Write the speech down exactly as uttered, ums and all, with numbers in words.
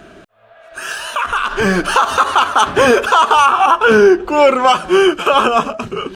Kurwa!